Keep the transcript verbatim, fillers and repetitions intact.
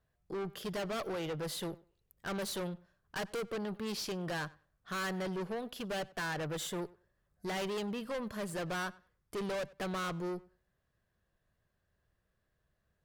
ꯎꯈꯤꯗꯕ ꯑꯣꯏꯔꯕꯁꯨ ꯑꯃꯁꯨꯡ ꯑꯇꯣꯞꯄ ꯅꯨꯄꯤꯁꯤꯡꯒ ꯍꯥꯟꯅ ꯂꯨꯍꯣꯡꯈꯤꯕ ꯇꯥꯔꯕꯁꯨ ꯂꯥꯏꯔꯦꯝꯕꯤꯒꯨꯝ ꯐꯖꯕ ꯇꯤꯂꯣꯠꯇꯃꯥꯕꯨ